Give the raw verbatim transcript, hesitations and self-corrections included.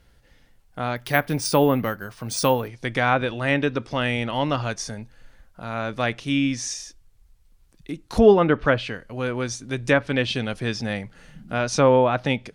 Uh, Captain Sullenberger from Sully, the guy that landed the plane on the Hudson, uh, like he's cool under pressure was the definition of his name. Uh, so I think